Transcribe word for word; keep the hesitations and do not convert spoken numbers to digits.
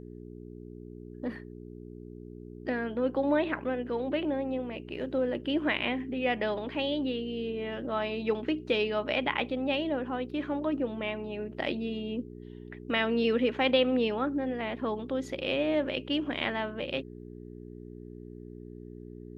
À, tôi cũng mới học nên cũng không biết nữa, nhưng mà kiểu tôi là ký họa, đi ra đường thấy cái gì rồi dùng viết chì rồi vẽ đại trên giấy rồi thôi, chứ không có dùng màu nhiều. Tại vì màu nhiều thì phải đem nhiều á, nên là thường tôi sẽ vẽ ký họa là vẽ